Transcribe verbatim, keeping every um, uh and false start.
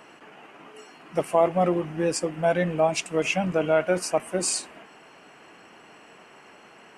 The former would be a submarine-launched version, the latter surface.